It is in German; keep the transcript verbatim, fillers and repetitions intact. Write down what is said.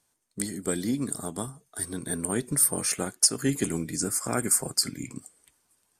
Wir überlegen aber, einen erneuten Vorschlag zur Regelung dieser Frage vorzulegen.